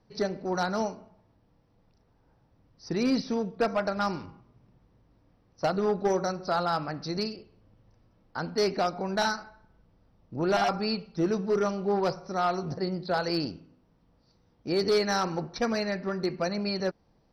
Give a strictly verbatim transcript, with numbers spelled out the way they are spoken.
నిత్యం కూడాను శ్రీ సూక్త పఠనం చదువుకోవడం చాలా మంచిది. అంతేకాకుండా గులాబీ తెలుపు రంగు వస్త్రాలు ధరించాలి. ఏదైనా ముఖ్యమైనటువంటి పని మీద